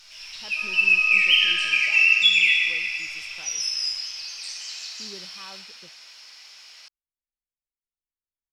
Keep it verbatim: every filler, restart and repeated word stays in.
kept making these implications that he was Jesus Christ. He would have the